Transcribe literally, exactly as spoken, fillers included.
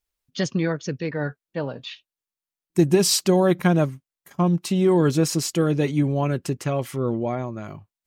just New York's a bigger village. Did this story kind of come to you, or is this a story that you wanted to tell for a while now?